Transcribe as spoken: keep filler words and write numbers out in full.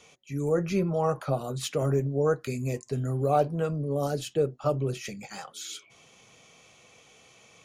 Georgy Markov started working at the Narodna Mladezh publishing house.